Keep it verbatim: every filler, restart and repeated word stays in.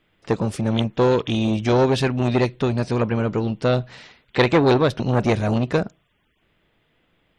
este confinamiento. Y yo voy a ser muy directo, Ignacio, con la primera pregunta. ¿Cree que Huelva es una tierra única?